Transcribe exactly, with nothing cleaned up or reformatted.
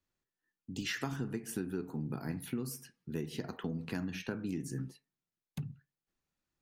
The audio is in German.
Die schwache Wechselwirkung beeinflusst, welche Atomkerne stabil sind.